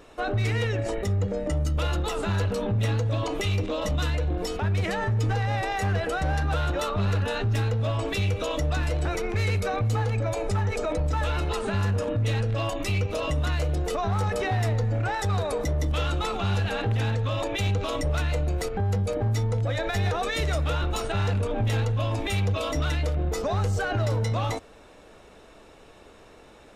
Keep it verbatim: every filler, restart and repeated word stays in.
Vamos a rumbear conmigo, Mike. A mi gente de Nueva York. Vamos a rachar con mi compay. Mi compay, compay, compay. Vamos a rumbear conmigo, Mike. Oye, Remo. Vamos a rachar con mi compay. Óyeme, viejo Billo. Vamos a rumbear conmigo, Mike. Gózalo, gózalo.